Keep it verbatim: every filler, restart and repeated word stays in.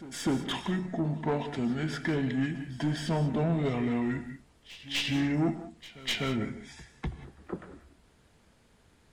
Cette rue comporte un escalier descendant vers la rue Geo Chávez.